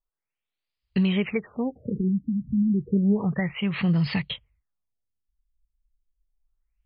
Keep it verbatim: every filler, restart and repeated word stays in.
Mes réflexions sont des colliers entassés au fond d'un sac.